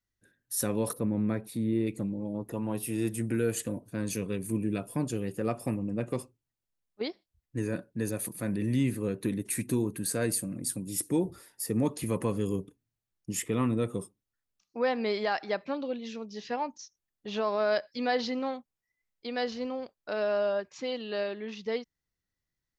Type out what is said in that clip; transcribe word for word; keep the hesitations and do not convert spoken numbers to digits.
Savoir comment me maquiller, comment, comment utiliser du blush, comment, enfin, j'aurais voulu l'apprendre, j'aurais été l'apprendre, on est d'accord. Oui? Les, a- les, infos- enfin, les livres, t- les tutos, tout ça, ils sont, ils sont dispo. C'est moi qui va pas vers eux. Jusque-là, on est d'accord. Ouais, mais il y a, il y a plein de religions différentes. Genre, euh, imaginons, imaginons, euh, tu sais, le, le judaïsme.